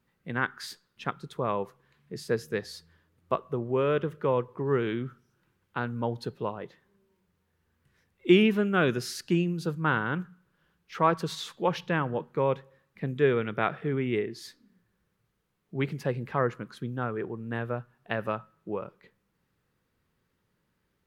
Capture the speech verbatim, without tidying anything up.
In Acts chapter twelve, it says this, but the word of God grew and multiplied. Even though the schemes of man try to squash down what God can do and about who he is, we can take encouragement because we know it will never, ever work.